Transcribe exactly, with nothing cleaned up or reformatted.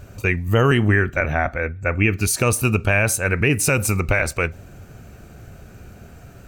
Something very weird that happened that we have discussed in the past, and it made sense in the past, but